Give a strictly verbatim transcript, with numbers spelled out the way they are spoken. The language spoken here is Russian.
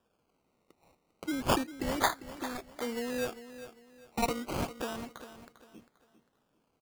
Луи Армстронг.